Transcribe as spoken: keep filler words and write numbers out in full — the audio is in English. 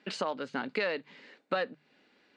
salt is not good. But